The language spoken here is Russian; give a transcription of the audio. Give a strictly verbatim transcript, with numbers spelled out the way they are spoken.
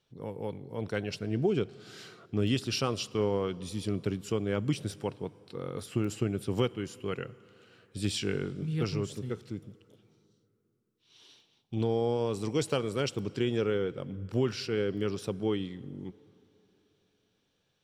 Он, он, конечно, не будет, но есть ли шанс, что действительно традиционный и обычный спорт вот, сунется в эту историю? Здесь же тоже вот как-то... Но, с другой стороны, знаешь, чтобы тренеры там, больше между собой